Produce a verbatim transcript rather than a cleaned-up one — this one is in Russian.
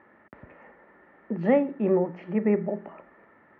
Джей и молчаливый Боб.